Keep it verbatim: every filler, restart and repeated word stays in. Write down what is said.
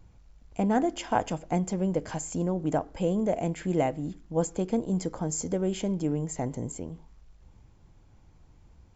Another charge of entering the casino without paying the entry levy was taken into consideration during sentencing